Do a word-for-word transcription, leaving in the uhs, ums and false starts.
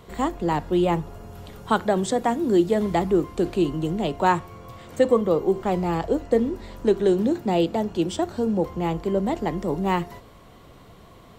khác là Bryansk. Hoạt động sơ tán người dân đã được thực hiện những ngày qua. Phía quân đội Ukraine ước tính lực lượng nước này đang kiểm soát hơn một nghìn ki lô mét lãnh thổ Nga.